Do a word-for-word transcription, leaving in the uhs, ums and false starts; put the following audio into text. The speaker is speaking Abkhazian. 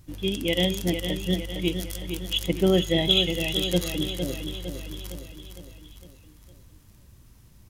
иаразнак азыҳәтәи шҭагылазаашьа шәызыхынҳәып.